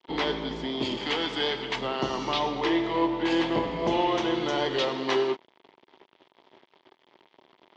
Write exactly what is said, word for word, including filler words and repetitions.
magazine, cause every time I wake up in the morning I got milk.